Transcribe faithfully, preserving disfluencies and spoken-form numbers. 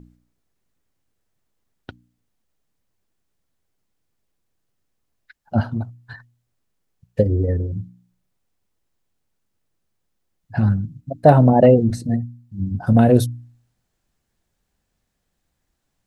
सही है। हाँ, मतलब हमारे उसमें हमारे उस